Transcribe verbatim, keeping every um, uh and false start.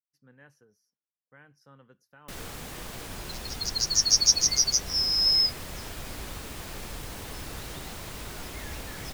Meneses, grandson of its founder.